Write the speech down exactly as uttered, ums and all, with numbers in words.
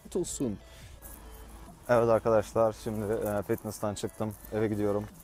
Olsun. Evet arkadaşlar, şimdi fitness'tan çıktım, eve gidiyorum.